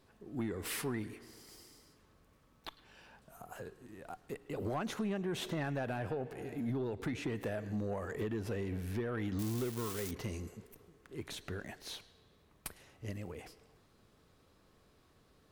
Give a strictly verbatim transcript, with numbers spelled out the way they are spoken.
we are free. Uh, once we understand that, I hope you will appreciate that more. It is a very liberating experience. Anyway.